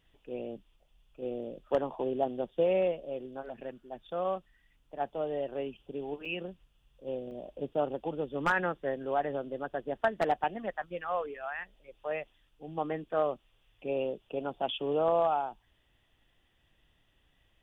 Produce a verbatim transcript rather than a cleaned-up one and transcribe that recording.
que, que fueron jubilándose, él no los reemplazó, trató de redistribuir eh, esos recursos humanos en lugares donde más hacía falta. La pandemia también, obvio, ¿eh? Fue un momento que, que nos ayudó a